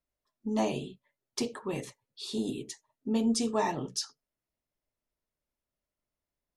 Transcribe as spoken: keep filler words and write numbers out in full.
neu digwydd hyd mynd i weld.